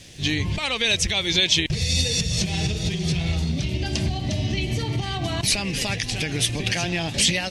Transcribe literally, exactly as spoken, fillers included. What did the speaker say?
Bardzo wiele ciekawych rzeczy. Sam fakt tego spotkania, przyjazdu